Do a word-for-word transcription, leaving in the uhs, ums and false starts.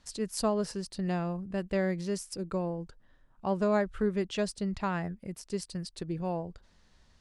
It solaces to know that there exists a gold, although I prove it just in time, its distance to behold.